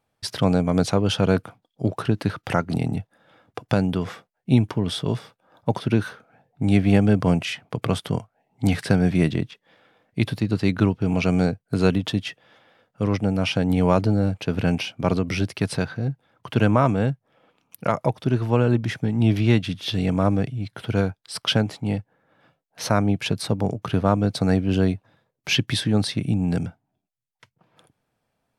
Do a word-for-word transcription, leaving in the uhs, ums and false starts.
strony mamy cały szereg ukrytych pragnień, popędów, impulsów, o których nie wiemy bądź po prostu nie chcemy wiedzieć. I tutaj do tej grupy możemy zaliczyć różne nasze nieładne, czy wręcz bardzo brzydkie cechy, które mamy, a o których wolelibyśmy nie wiedzieć, że je mamy i które skrzętnie sami przed sobą ukrywamy, co najwyżej przypisując je innym.